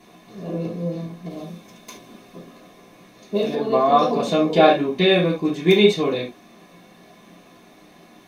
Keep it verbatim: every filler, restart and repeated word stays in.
बाबा कसम क्या लूटे वे कुछ भी नहीं छोड़े।